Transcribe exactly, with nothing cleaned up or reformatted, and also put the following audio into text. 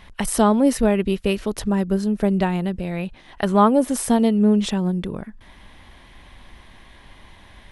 I solemnly swear to be faithful to my bosom friend Diana Barry, as long as the sun and moon shall endure.